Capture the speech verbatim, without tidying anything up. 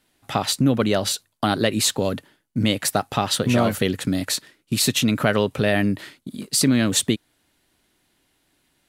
pass. Nobody else on Atleti's squad makes that pass that no. João Felix makes. He's such an incredible player, and Simeone will speak